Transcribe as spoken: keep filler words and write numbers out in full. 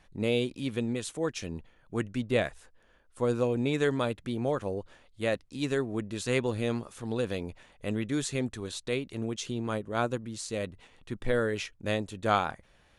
nay, even misfortune, would be death. For though neither might be mortal, yet either would disable him from living, and reduce him to a state in which he might rather be said to perish than to die.